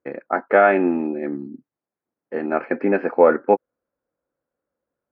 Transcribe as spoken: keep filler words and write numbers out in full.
Eh, acá en, en, en Argentina se juega el póker.